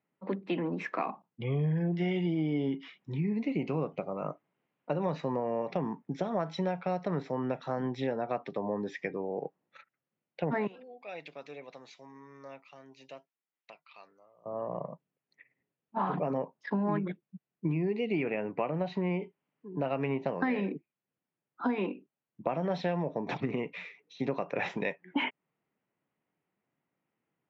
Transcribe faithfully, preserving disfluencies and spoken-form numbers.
残ってるんですか？ニューデリー、ニューデリーどうだったかな。あ、でもその、多分ザ街中は多分そんな感じじゃなかったと思うんですけど、多分はい。郊外とか出れば多分そんな感じだったかな。あ、僕あの、ニュそうです。ニューデリーよりあのバラナシに長めにいたので、はい。はい。バラナシはもう本当にひどかったですね。